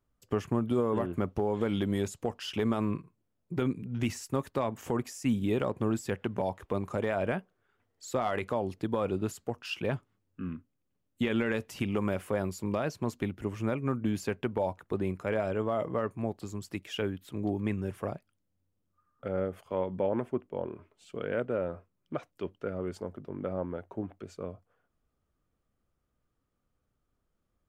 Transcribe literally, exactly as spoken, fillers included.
Spørsmål, du har vært med på veldig mye sportslig, men det, visst nok da, folk sier at når du ser tilbake på en karriere, så er det ikke alltid bare det sportslige. Mm. Gjelder det til og med for en som deg, som har spilt profesjonelt? Når du ser tilbake på din karriere, hva, hva er det på en måte som stikker seg ut som gode minner for deg? Eh, fra barnefotballen så er det nettopp det har vi snakket om, det her med kompiser.